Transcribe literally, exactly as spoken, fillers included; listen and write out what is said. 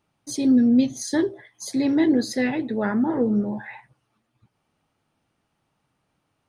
Si memmi-tsen Sliman u Saɛid Waɛmaṛ U Muḥ.